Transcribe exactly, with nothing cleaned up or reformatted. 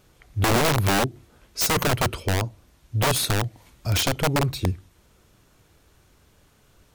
De Lervaux, cinquante-trois, deux cents à Château-Gontier